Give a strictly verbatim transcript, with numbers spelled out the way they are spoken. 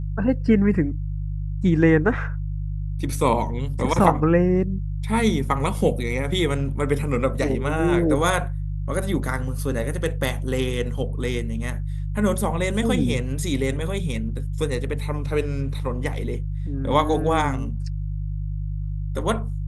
ประเทศจีนมีถึงกี่เลนนะสิบสองแต่สิบสองว่าฝั่งเลนใช่ฝั่งละหกอย่างเงี้ยพี่มันมันเป็นถนนแบบใหญ่โอ้โมากแต่หว่ามันก็จะอยู่กลางเมืองส่วนใหญ่ก็จะเป็นแปดเลนหกเลนอย่างเงี้ยถนนสองเลนไม่ค่อยอุ้ยเห็นสี่เลนไม่ค่อยเห็นแต่ส่วนใหญ่จะเป็นทำทำเป็นถนนใหญ่เลยอืแต่ว่าก็กว้างมแต่ว่า